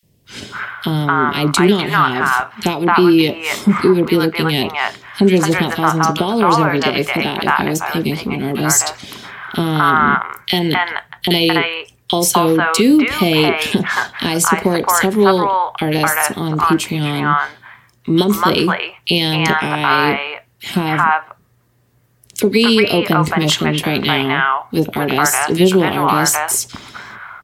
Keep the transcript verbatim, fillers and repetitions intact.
Um, um, I do I not do have. have. That would that be, would be we would be looking, looking at, at hundreds, if not thousands of dollars every day for that if I was paying a human artist. Um, and, and, and I also, also do pay, pay I support, support several, several artists, artists on Patreon, Patreon monthly, monthly, and, and I have, have three, three open, open commissions, commissions right now, right now with, with artists, artists visual, visual artists. artists.